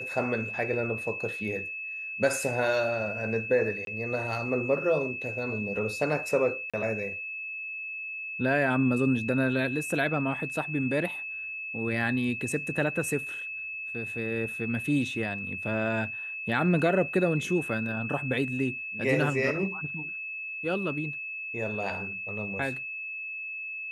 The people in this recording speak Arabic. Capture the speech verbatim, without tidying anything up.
تخمن الحاجة اللي أنا بفكر فيها دي. بس ه... هنتبادل يعني، أنا هعمل مرة وأنت هتعمل مرة، بس أنا هكسبك كالعادة يعني. لا يا عم ما اظنش ده، انا ل- لسه لعبها مع واحد صاحبي امبارح، ويعني كسبت ثلاثة صفر في في في ما فيش يعني. ف يا عم جرب كده ونشوف، انا هنروح بعيد ليه؟ ادينا جاهز هنجرب يعني؟ ونشوف. يلا بينا. يلا يا عم أنا موافق. حاجة